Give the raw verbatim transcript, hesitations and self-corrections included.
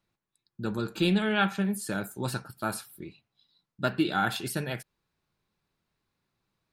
The volcano eruption itself was a catastrophe, but the ash is an example.